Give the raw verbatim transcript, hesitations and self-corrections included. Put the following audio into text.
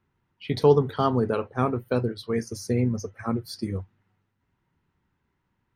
She told him calmly that a pound of feathers weighs the same as a pound of steel.